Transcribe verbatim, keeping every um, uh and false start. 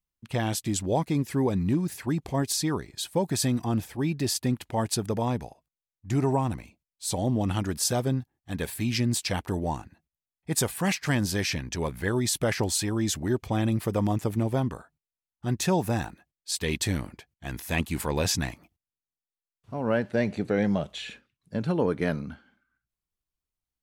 podcast is walking through a new three-part series focusing on three distinct parts of the Bible: Deuteronomy, Psalm one hundred seven, and Ephesians chapter one. It's a fresh transition to a very special series we're planning for the month of November. Until then, stay tuned, and thank you for listening. All right, thank you very much. And hello again.